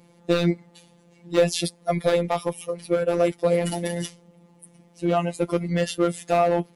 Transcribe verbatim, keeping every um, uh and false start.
Um, yeah, it's just I'm playing back up front with a life playing, and uh, to be honest, I couldn't miss with Darlow.